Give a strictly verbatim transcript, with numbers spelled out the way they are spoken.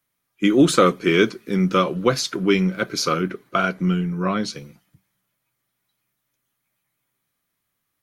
He also appeared in the "West Wing" episode "Bad Moon Rising".